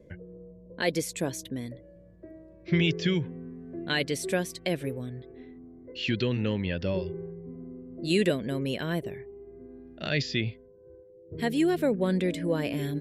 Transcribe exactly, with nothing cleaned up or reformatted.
I distrust men. Me too. I distrust everyone. You don't know me at all. You don't know me either. I see. Have you ever wondered who I am?